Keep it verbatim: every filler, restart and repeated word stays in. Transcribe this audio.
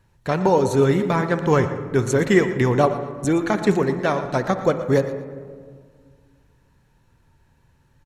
Cán bộ dưới ba mươi lăm tuổi được giới thiệu điều động giữ các chức vụ lãnh đạo tại các quận huyện.